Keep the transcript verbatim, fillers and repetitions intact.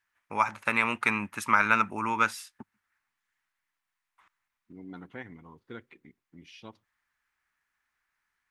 وواحدة تانية ممكن تسمع اللي أنا باقوله بس. ما أنا فاهم، أنا قُلت لك مش شرط.